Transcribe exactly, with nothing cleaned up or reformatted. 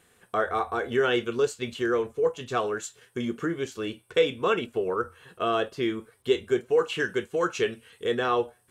Are, are, you're not even listening to your own fortune tellers who you previously paid money for uh, to get good fortune, good fortune, and now